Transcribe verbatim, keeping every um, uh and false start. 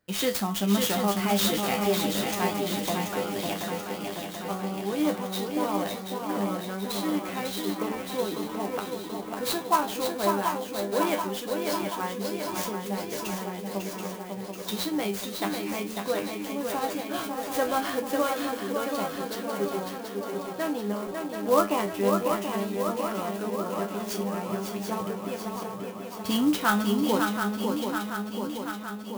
你是从什么时候开始改变你的穿衣风格的呀？呃，我也不知道哎，可能是开始工作以后吧。可是话说回来，我也不是不喜欢现在的穿衣风格，只是每次打开衣柜，会发现怎么很多衣服都长得差不多。那你呢？我感觉我感觉我可能跟我的比起来有比较的变化。平常如果穿过。